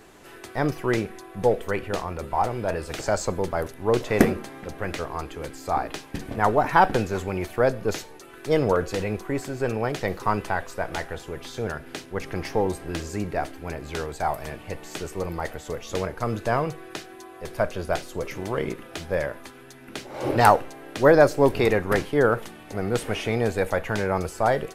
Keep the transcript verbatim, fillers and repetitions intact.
M three bolt right here on the bottom that is accessible by rotating the printer onto its side. Now what happens is when you thread this inwards, it increases in length and contacts that micro switch sooner, which controls the Z depth when it zeroes out and it hits this little micro switch. So when it comes down, it touches that switch right there. Now, where that's located right here in this machine is if I turn it on the side,